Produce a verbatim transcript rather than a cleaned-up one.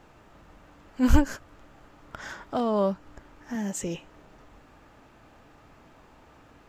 เอออ่าสิ